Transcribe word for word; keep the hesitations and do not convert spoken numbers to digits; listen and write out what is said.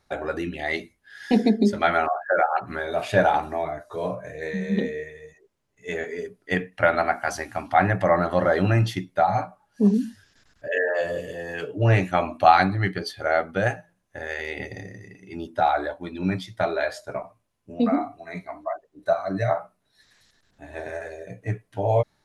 quella dei miei, semmai me la lasceranno, me la lasceranno ecco, e, e, e prendere una casa in campagna, però ne vorrei una in città, mm-hmm. eh, una in campagna mi piacerebbe, eh, in Italia, quindi una in città all'estero, una, mm-hmm. una in campagna in Italia, eh, e poi